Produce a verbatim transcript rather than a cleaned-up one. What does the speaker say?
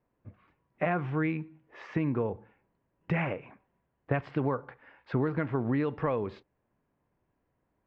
Every single day. That's the work. So we're looking for real pros.